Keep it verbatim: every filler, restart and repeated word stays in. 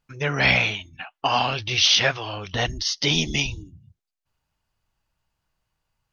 the rain, all disheveled and steaming.